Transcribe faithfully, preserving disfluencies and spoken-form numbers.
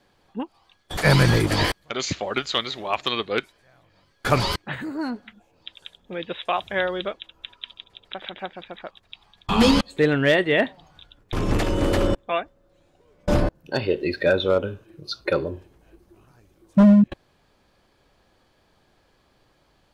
Emanating. I just farted, so I'm just wafting it about. Come. Let me just swap here a wee bit. Stealing red, yeah? Alright. I hate these guys already. Let's kill them.